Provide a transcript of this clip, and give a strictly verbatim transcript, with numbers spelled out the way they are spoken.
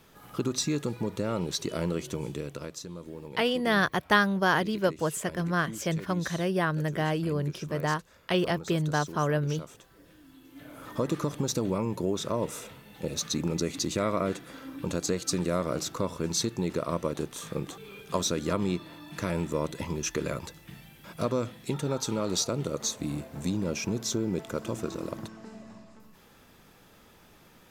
Reduziert und modern ist die Einrichtung in der Dreizimmerwohnung. Aina atangba ariba potsak ama senfam khara yamnaga yonkibada ai apenba faurami. Heute kocht Mister Wang groß auf. Er ist siebenundsechzig Jahre alt und hat sechzehn Jahre als Koch in Sydney gearbeitet und außer Yummy kein Wort Englisch gelernt. Aber internationale Standards wie Wiener Schnitzel mit Kartoffelsalat.